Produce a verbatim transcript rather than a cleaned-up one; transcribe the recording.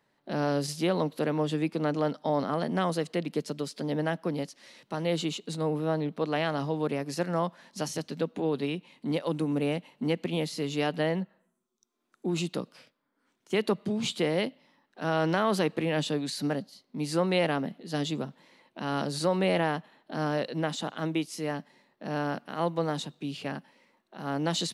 s dielom, ktoré môže vykonať len on. Ale naozaj vtedy, keď sa dostaneme nakoniec, Pán Ježiš znovu v Evanjeliu podľa Jana hovorí, ak zrno zasiate do pôdy neodumrie, neprinesie žiaden úžitok. Tieto púšte naozaj prinášajú smrť. My zomierame zaživa. Zomiera naša ambícia alebo naša pýcha. Naše